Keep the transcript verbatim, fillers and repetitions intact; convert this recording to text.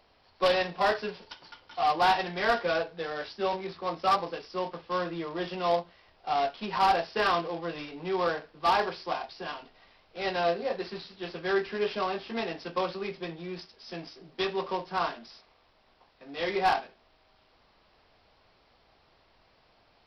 But in parts of uh, Latin America, there are still musical ensembles that still prefer the original uh, Quijada sound over the newer Vibraslap sound. And uh, yeah, this is just a very traditional instrument, and supposedly it's been used since biblical times. And there you have it.